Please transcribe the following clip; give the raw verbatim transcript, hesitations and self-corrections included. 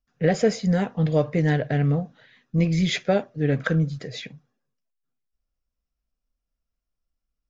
L'assassinat en droit pénal allemand n'exige pas de la préméditation.